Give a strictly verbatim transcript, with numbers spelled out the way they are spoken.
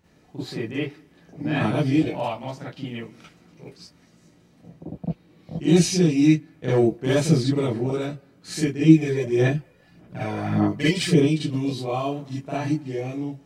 o C D, né? Maravilha. Ó, mostra aqui. Ops. Esse aí é o Peças de Bravura, C D e D V D, ah, bem diferente do usual, guitarra e piano,